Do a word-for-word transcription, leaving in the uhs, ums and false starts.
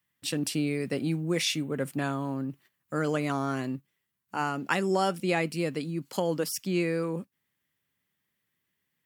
to you that you wish you would have known early on. Um, I love the idea that you pulled askew